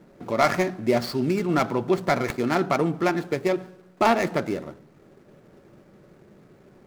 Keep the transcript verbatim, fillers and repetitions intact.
coraje de asumir una propuesta regional para un plan especial para esta tierra.